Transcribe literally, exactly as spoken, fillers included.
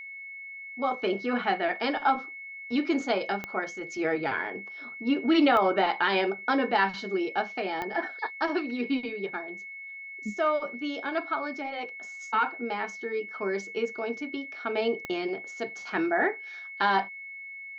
Well, thank you, Heather. And of you can say, of course, it's your yarn. You we know that I am unabashedly a fan of U U yarns. So the Unapologetic Sock Mastery course is going to be coming in September. Uh,